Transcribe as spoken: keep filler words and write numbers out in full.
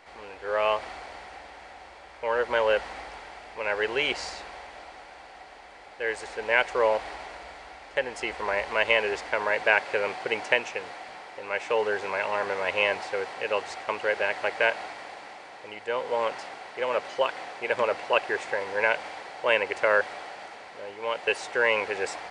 I'm going to draw the corner of my lip. When I release, there's just a natural tendency for my, my hand to just come right back because I'm putting tension in my shoulders and my arm and my hand, so it, it'll just comes right back like that. And you don't want you don't want to pluck you don't want to pluck your string. You're not playing a guitar. Uh, you want this string to just